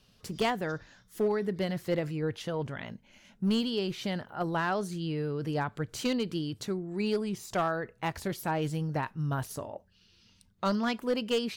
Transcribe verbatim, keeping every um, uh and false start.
together for the benefit of your children. Mediation allows you the opportunity to really start exercising that muscle. Unlike litigation,